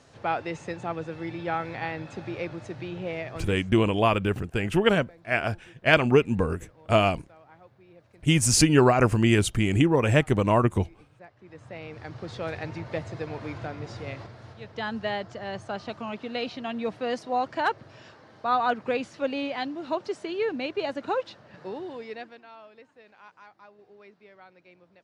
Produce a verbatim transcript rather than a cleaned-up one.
about this since I was a really young, and to be able to be here on today doing a lot of different things. We're going to have Adam Rittenberg. Um, he's the senior writer from E S P N. He wrote a heck of an article. Exactly the same, and push on and do better than what we've done this year. You've done that, uh, Sasha. Congratulations on your first World Cup. Bow out gracefully, and we hope to see you maybe as a coach. Oh, you never know. Listen, I, I, I will always be around the game of netball.